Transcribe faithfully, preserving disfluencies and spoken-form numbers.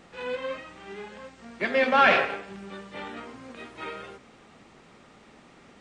Give me a mic.